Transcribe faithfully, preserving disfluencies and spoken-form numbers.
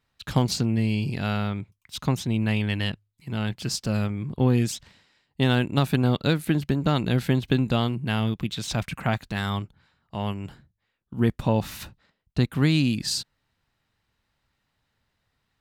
constantly, um, just constantly nailing it. You know, just um, always, you know, nothing else. Everything's been done. Everything's been done. Now we just have to crack down on rip-off degrees.